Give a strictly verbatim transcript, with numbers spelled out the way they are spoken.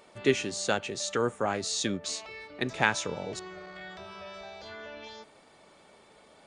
dishes such as stir-fries, soups, and casseroles.